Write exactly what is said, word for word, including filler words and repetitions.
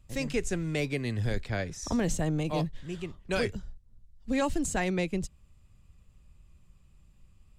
I think it's a Megan in her case. I'm going to say Megan. Oh, Megan. No. We, we often say Megan.